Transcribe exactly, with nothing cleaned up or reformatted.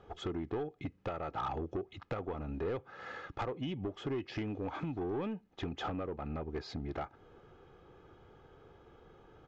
목소리도 잇따라 나오고 있다고 하는데요. 바로 이 목소리의 주인공 한 분 지금 전화로 만나보겠습니다.